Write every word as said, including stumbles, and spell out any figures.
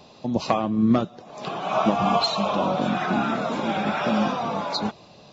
محمد اللهم صل على محمد.